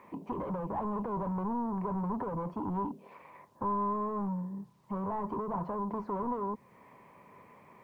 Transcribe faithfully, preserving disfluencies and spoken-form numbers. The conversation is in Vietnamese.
Chị, chị lại để cho anh ấy từ gần đến gần đến cửa nhà chị. Ừ, thế là chị mới bảo cho anh đi xuống thì